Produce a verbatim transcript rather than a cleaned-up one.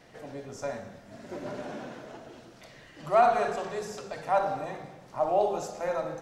It will be the same. Graduates of this academy have always played an